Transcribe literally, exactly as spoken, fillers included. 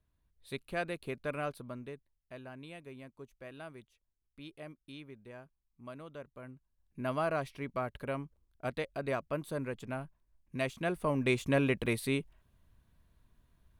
ਸਿੱਖਿਆ ਦੇ ਖੇਤਰ ਨਾਲ ਸਬੰਧਿਤ ਐਲਾਨੀਆਂ ਗਈਆਂ ਕੁਝ ਪਹਿਲਾਂ ਵਿੱਚ ਪੀ ਐੱਮ ਈ ਵਿੱਦਿਆ, ਮਨੋਦਰਪਣ, ਨਵਾਂ ਰਾਸ਼ਟਰੀ ਪਾਠਕ੍ਰਮ ਅਤੇ ਅਧਿਆਪਨ ਸੰਰਚਨਾ, ਨੈਸ਼ਨਲ ਫਾਊਂਡੇਸ਼ਨਲ ਲਿਟਰੇਸੀ